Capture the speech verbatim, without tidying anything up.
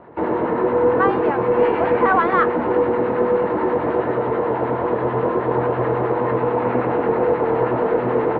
慢一点，轮子开完了。